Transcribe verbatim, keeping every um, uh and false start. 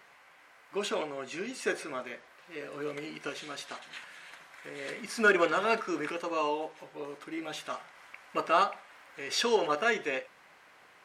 ご章のじゅういち節までお読みいたしました。いつもよりも長く御言葉を取りました。また章をまたいで